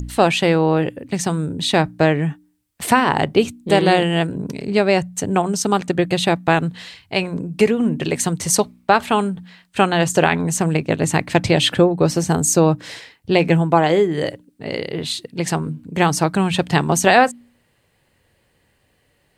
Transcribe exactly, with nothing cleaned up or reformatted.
för sig och liksom köper färdigt mm. eller jag vet någon som alltid brukar köpa en, en grund liksom till soppa från, från en restaurang som ligger liksom här kvarterskrog och så sen så lägger hon bara i eh, liksom grönsaker hon köpt hem och sådär.